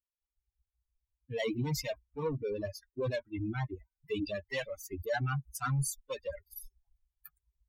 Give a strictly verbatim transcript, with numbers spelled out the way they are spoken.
La iglesia propia de la escuela primaria de Inglaterra se llama Saint Peter's.